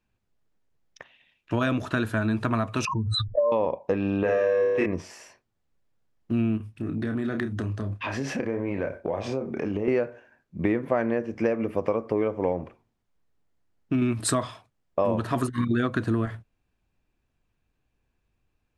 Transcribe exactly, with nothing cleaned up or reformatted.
هواية مختلفة يعني انت ما لعبتهاش خالص. اه، التنس. امم جميلة جدا طبعا. حاسسها جميلة، وحاسسها اللي هي بينفع ان هي تتلعب لفترات طويلة في العمر. امم صح. اه. وبتحافظ على لياقة الواحد.